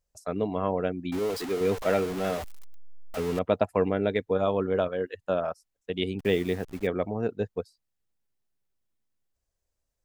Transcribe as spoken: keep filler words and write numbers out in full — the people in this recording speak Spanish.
pasando más ahora en vivo, así que voy a buscar alguna, alguna plataforma en la que pueda volver a ver estas series increíbles, así que hablamos de- después.